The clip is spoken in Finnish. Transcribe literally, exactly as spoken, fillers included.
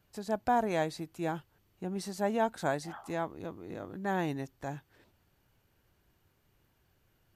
että sä pärjäisit ja, ja missä sä jaksaisit ja, ja, ja näin, että